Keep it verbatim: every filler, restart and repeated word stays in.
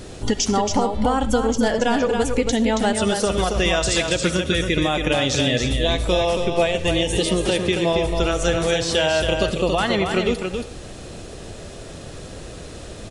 To bardzo różne branże ubezpieczeniowe. Przemysław Matyjaszczyk, reprezentuje firmę Akra Engineering. Jako chyba jedynie jesteśmy tutaj firmą, która zajmuje się prototypowaniem i produktami.